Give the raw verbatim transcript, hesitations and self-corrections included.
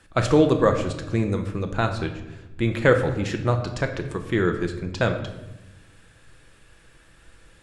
I stole the brushes to clean them from the passage, being careful he should not detect it for fear of his contempt.